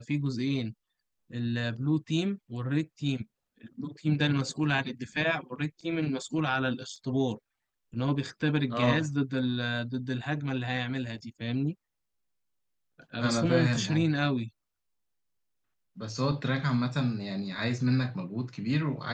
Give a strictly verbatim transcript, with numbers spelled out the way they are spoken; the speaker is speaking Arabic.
في جزئين، البلو تيم والريد تيم. البلو تيم ده المسؤول عن الدفاع، والريد تيم المسؤول على الاختبار، ان هو بيختبر اه، الجهاز ضد ال... ضد الهجمة اللي هيعملها دي، فاهمني؟ بس انا هم فاهم. اه، منتشرين قوي. بس هو التراك عامة يعني عايز منك مجهود كبير،